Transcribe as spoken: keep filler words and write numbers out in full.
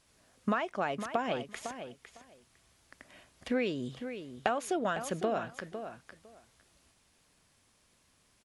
Mike likes Mike bikes. Likes bikes. Three. Three. Elsa wants Elsa a book. Wants a book.